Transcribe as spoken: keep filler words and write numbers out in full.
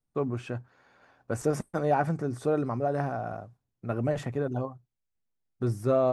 طب والشاه. بس مثلا ايه، عارف انت الصوره اللي معمول عليها نغماشه كده اللي هو. بالظبط.